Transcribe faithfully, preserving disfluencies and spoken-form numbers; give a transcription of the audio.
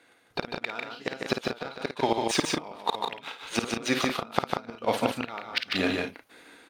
damit gar nicht erst der Verdacht der Korruption aufkommt, sind sie von Anfang an mit offenen Karten spielen.